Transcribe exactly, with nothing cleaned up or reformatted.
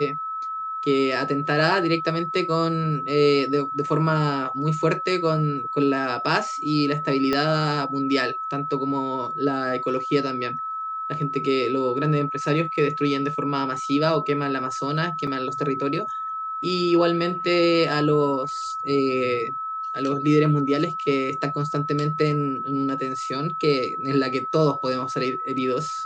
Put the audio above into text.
que atentará directamente con, eh, de, de forma muy fuerte con, con la paz y la estabilidad mundial, tanto como la ecología también. La gente que, los grandes empresarios que destruyen de forma masiva o queman el Amazonas, queman los territorios, y igualmente a los, eh, a los líderes mundiales que están constantemente en, en una tensión que, en la que todos podemos salir heridos.